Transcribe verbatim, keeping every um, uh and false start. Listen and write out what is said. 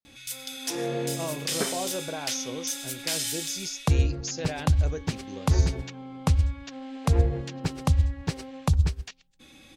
Els reposabraços, en cas d'existir, seran abatibles.